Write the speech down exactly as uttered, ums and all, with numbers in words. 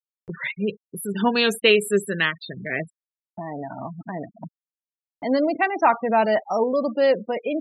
Right. This is homeostasis in action, guys. I know. I know. And then we kind of talked about it a little bit, but in